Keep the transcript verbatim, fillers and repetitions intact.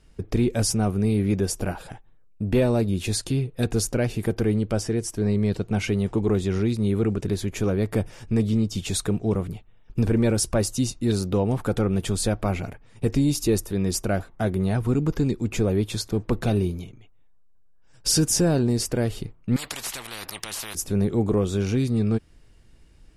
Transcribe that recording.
три основные вида страха. Биологические – это страхи, которые непосредственно имеют отношение к угрозе жизни и выработались у человека на генетическом уровне. Например, спастись из дома, в котором начался пожар. Это естественный страх огня, выработанный у человечества поколениями. Социальные страхи не представляют непосредственной угрозы жизни, но